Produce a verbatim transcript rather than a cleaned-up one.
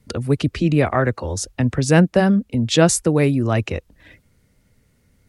of Wikipedia articles and present them in just the way you like it.